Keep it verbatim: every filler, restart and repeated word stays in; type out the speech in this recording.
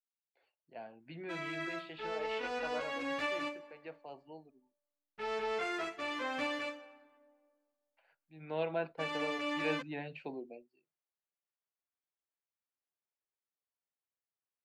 Yani bilmiyorum, yirmi beş yaşında eşek kadar adam bir bence fazla olur mu? Bir normal takılalım, biraz iğrenç olur bence.